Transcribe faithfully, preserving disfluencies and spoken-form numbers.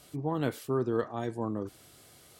We want to further Ivor Novello